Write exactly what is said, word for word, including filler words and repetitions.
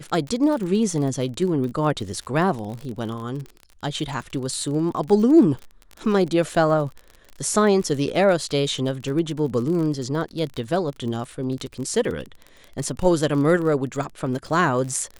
"If I did not reason as I do in regard to this gravel," he went on, "I should have to assume a balloon. My dear fellow, the science of the aerostation of dirigible balloons is not yet developed enough for me to consider it, and suppose that a murderer would drop from the clouds.